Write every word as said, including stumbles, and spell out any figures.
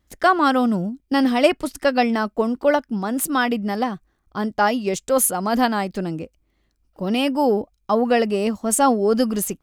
ಪುಸ್ತಕ ಮಾರೋನು ನನ್ ಹಳೆ ಪುಸ್ತಕಗಳ್ನ ಕೊಂಡ್ಕೊಳಕ್ ಮನ್ಸ್ ಮಾಡಿದ್ನಲ ಅಂತ ಎಷ್ಟೋ ಸಮಾಧಾನ ಆಯ್ತು ನಂಗೆ. ಕೊನೆಗೂ ಅವ್ಗಳ್ಗೆ ಹೊಸ ಓದುಗ್ರು ಸಿಕ್ರು.